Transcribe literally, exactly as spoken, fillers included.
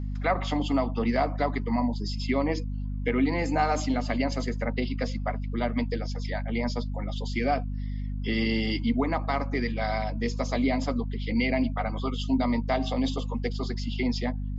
Claro que somos una autoridad, claro que tomamos decisiones, pero el I N E es nada sin las alianzas estratégicas y particularmente las alianzas con la sociedad. Eh, y buena parte de, la, de estas alianzas lo que generan, y para nosotros es fundamental, son estos contextos de exigencia